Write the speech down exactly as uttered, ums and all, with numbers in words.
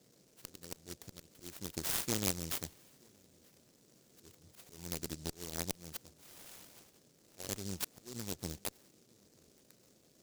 이렇게 시원하면서 젊은 애들이 목을 안 하면서 얼음이 보이는 거 보니까